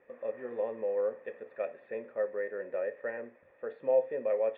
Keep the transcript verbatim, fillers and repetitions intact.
of your lawnmower if it's got the same carburetor and diaphragm. For a small fin, by watching